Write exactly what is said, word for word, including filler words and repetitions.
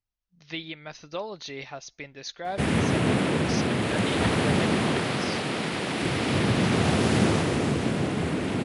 The methodology has been described in several books and many academic journals.